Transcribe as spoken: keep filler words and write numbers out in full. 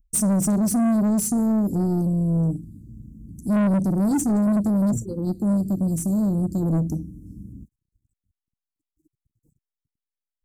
Si cierras un negocio en, en Monterrey, seguramente van a celebrar con una carne asada o un cabrito.